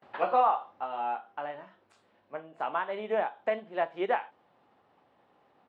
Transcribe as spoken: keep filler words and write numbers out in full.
แล้วก็เอ่ออะไรนะมันสามารถได้นี่ด้วยเต้นพิลาทิสอ่ะ